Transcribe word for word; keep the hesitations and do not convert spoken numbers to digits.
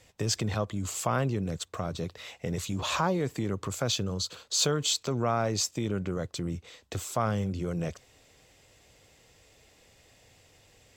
This can help you find your next project. And if you hire theater professionals, search the Rise Theater Directory to find your next